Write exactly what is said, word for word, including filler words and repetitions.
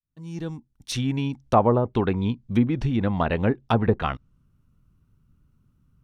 ആഞ്ഞീരം, ചീനി, തവള തുടങ്ങി വിവിധയിനം മരങ്ങൾ അവിടെ കാണാം.